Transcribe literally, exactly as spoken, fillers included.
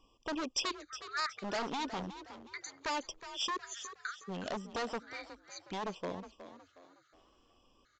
and her teeth and uneven. But she me as both of beautiful.